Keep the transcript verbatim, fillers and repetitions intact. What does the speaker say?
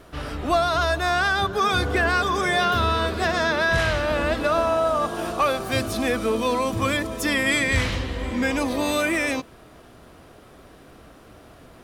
وانا بقى وياها لو عفتني بغربتي من هو